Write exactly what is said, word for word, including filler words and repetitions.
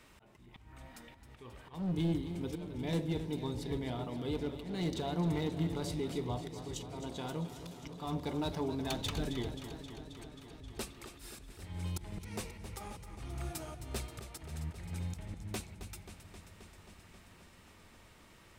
तो हम भी मतलब मैं भी अपने घोंसले में आ रहा हूँ भाई। अब रखना ये चाह रहा हूँ मैं भी बस लेके वापस कोशिश करना चाह रहा हूँ। जो काम करना था वो मैंने आज कर लिया।